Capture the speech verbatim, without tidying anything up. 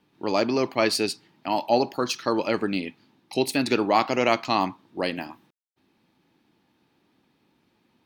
reliably low prices, and all, all the parts your car will ever need. Colts fans, go to rock auto dot com right now.